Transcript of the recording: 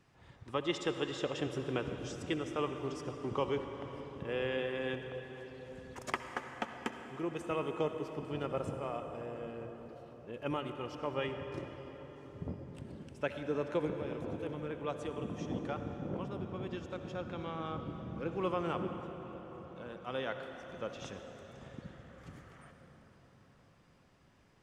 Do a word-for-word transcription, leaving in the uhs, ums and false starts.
dwadzieścia do dwudziestu ośmiu centymetrów. Wszystkie na stalowych łożyskach kulkowych. Yy, gruby stalowy korpus, podwójna warstwa yy, emali proszkowej. Z takich dodatkowych bajerów tutaj mamy regulację obrotów silnika. Można by powiedzieć, że ta kosiarka ma regulowany napęd. Yy, ale jak? Spytacie się.